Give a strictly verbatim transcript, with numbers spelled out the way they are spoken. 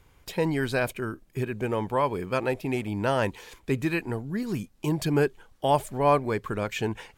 ten years after it had been on Broadway, about nineteen eighty-nine. They did it in a really intimate off-Broadway production,